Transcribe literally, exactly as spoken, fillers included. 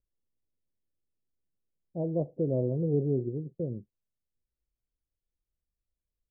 Allah belanı veriyor gibi bir şey mi?